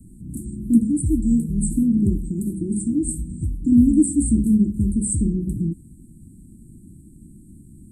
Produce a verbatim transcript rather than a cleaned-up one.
When Pastor D asked me to be a part of Resource, I knew this was something that I could stand behind.